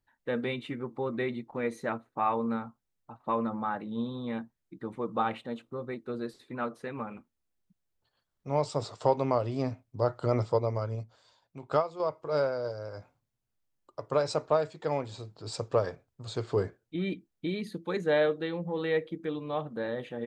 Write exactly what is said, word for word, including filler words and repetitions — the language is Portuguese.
Também tive o poder de conhecer a fauna, a fauna marinha, então foi bastante proveitoso esse final de semana. Nossa, essa Falda Marinha, bacana, Falda Marinha. No caso, a praia, a praia, essa praia fica onde, essa, essa praia? Você foi? E isso, pois é, eu dei um rolê aqui pelo Nordeste,